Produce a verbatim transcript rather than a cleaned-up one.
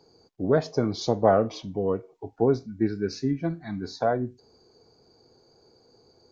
Western Suburbs Board opposed this decision and decided